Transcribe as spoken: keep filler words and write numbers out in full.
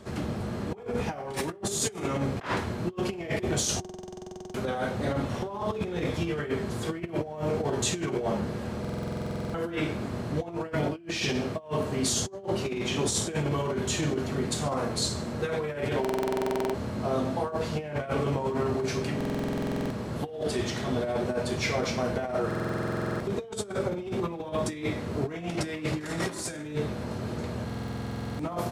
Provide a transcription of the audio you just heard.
wind power real soon. I'm looking at getting a screw for that, and I'm probably going to gear it three to one or two to one. Every one revolution of the squirrel cage, it'll spin the motor two or three times. That way I get a um, R P M out of the motor, which will give me voltage coming out of that to charge my battery. But there's a, a neat little update. A rainy day here in Yosemite. Not